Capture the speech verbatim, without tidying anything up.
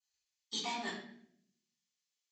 痛む